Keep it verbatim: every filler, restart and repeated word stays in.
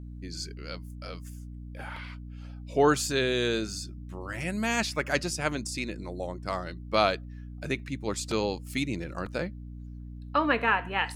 is of, of uh, horses, bran mash. Like I just haven't seen it in a long time, but I think people are still feeding it, aren't they? Oh my God, yes.